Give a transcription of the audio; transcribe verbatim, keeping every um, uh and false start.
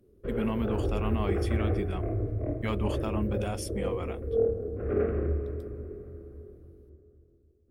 به نام دختران آیتی را دیدم یا دختران به دست می آورند.